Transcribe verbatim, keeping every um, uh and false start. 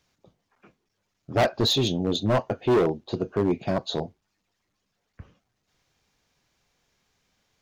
That decision was not appealed to the Privy Council.